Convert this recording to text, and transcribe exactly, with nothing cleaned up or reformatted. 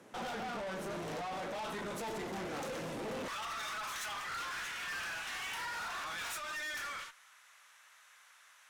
Patryk, no co ty kurwa?